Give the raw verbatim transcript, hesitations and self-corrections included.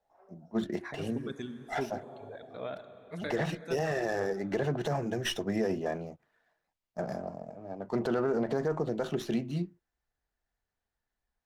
الجزء حاجه فوق التاني فوق تحفه. كده اللي هو فاهم الجرافيك ده، انت. الجرافيك بتاعهم ده مش طبيعي يعني. انا انا أنا كنت لابس، انا كده كده كنت داخله ثري دي.